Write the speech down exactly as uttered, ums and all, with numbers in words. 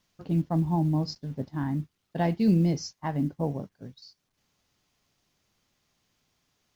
working from home most of the time, but I do miss having coworkers.